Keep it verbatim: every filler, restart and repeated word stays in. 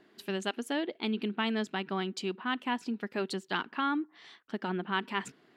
for this episode, and you can find those by going to podcasting for coaches dot com, click on the podcast